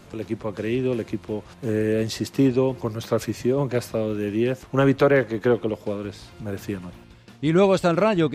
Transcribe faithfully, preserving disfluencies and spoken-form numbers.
El equipo ha creído, el equipo eh, ha insistido con nuestra afición, que ha estado de diez. Una victoria que creo que los jugadores merecían hoy. Y luego está el Rayo.